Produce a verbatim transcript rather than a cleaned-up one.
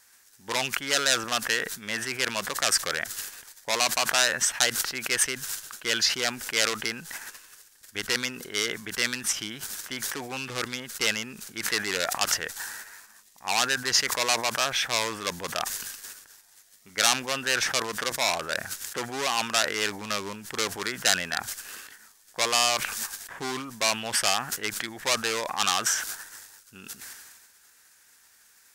Bronchial অ্যাজমাতে ম্যাজিকের মতো কাজ করে। কলা পাতায় citric acid, calcium, carotene, vitamin A, vitamin C, তিক্ত গুণধর্মী ট্যানিন ইত্যাদি আছে। আমাদের দেশে কলা পাতা সহজলভ্যতা, গ্রামগঞ্জের সর্বত্র পাওয়া যায়, তবুও আমরা এর গুণাগুণ পুরোপুরি জানি না। কলার ফুল বা মোচা একটি উপাদেয় আনাজ।